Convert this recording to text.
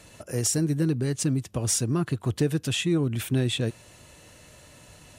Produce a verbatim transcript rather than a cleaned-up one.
סנדי דנה בעצם התפרסמה ככותבת השיר עוד לפני שה...